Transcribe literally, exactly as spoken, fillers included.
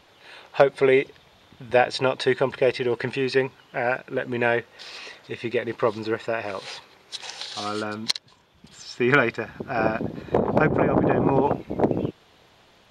Hopefully that's not too complicated or confusing. Uh, let me know if you get any problems or if that helps. I'll um, see you later. Uh, hopefully I'll be doing more